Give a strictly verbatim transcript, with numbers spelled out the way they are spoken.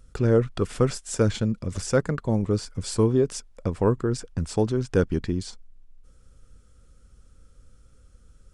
declared the first session of the Second Congress of Soviets of Workers' and Soldiers' Deputies.